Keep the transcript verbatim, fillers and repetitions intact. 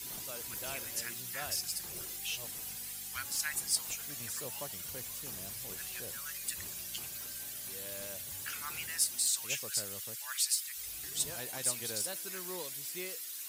I thought it died and then it just died. Oh. Websites and social media. So fucking quick too, man. Holy shit. Yeah. Communist, socialist, I guess I'll try real quick. Marxist dictators. Yeah, I, I don't get it. That's the new rule. If you see it,